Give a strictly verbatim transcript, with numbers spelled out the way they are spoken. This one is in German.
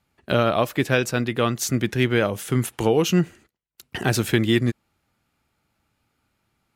Äh, aufgeteilt sind die ganzen Betriebe auf fünf Branchen. Also für jeden